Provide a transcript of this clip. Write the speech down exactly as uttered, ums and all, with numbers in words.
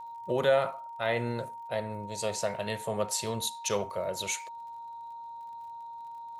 oder ein, ein, wie soll ich sagen, ein Informationsjoker, also